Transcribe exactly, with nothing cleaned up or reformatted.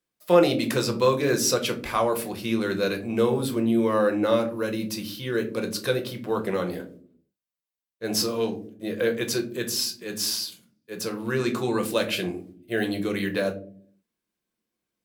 funny because iboga is such a powerful healer that it knows when you are not ready to hear it, but it's going to keep working on you. And so it's a it's it's it's a really cool reflection hearing you go to your dad.